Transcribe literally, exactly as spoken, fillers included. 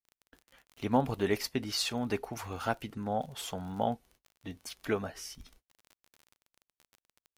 Les membres de l'expédition découvrent rapidement son manque de diplomatie.